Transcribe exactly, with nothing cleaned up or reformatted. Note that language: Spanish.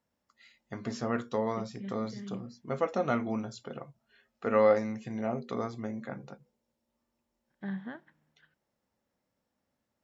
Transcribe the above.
Empecé a ver todas y todas y todas. Me faltan algunas, pero, pero en general todas me encantan. Ajá.